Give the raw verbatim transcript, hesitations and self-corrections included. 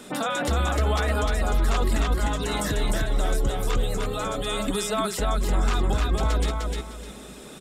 Talk, talk, the White House, cocaine, probably, so you met those, man, put me in the lobby. He was all talking, hot boy, Bobby.